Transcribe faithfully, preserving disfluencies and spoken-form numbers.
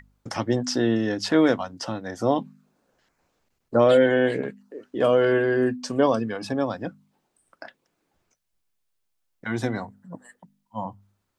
다빈치의 최후의 만찬에서 열, 열두 명 아니면 열세 명 아니야? 열세 명. 어.